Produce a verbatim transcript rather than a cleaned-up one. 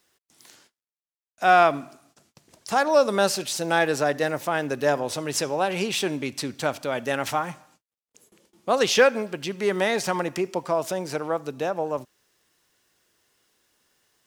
Um, title of the message tonight is Identifying the Devil. Somebody said, well, that, he shouldn't be too tough to identify. Well, he shouldn't, but you'd be amazed how many people call things that are of the devil of